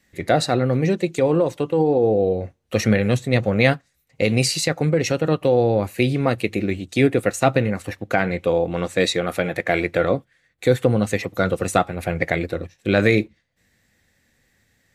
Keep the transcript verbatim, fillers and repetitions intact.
αλλά νομίζω ότι και όλο αυτό το, το σημερινό στην Ιαπωνία ενίσχυσε ακόμη περισσότερο το αφήγημα και τη λογική ότι ο Verstappen είναι αυτός που κάνει το μονοθέσιο να φαίνεται καλύτερο και όχι το μονοθέσιο που κάνει το Verstappen να φαίνεται καλύτερο. Δηλαδή,